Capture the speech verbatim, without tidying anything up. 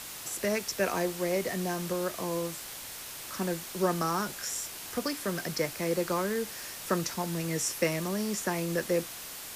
aspect, but I read a number of kind of remarks, probably from a decade ago, from Tom Winger's family, saying that they're